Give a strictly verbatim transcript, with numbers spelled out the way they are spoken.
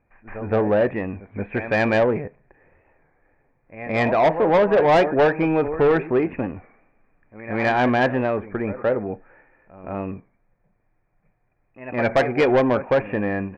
the, the legend, Mister Sam, Sam Elliott. And, and also, what was it like working with Cloris Leachman? I mean, I, mean, I imagine that was pretty incredible. Um, and if, and if I, I could get one more question in,